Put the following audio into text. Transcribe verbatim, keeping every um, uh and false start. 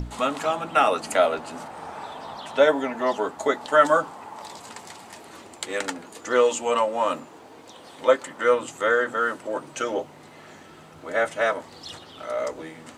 Uncommon Knowledge College. And today we're going to go over a quick primer in Drills one oh one. Electric drill is a very, very important tool. We have to have them. Uh, we